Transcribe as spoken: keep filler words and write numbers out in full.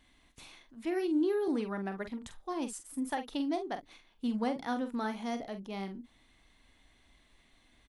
Very nearly remembered him twice since I came in, but he went out of my head again.